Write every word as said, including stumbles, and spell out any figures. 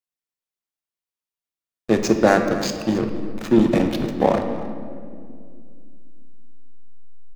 It's a band of steel, three engines boy.